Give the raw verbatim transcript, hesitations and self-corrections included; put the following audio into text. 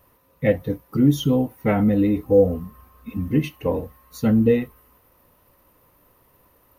At the Crusoe family home in Bristol, Sunday.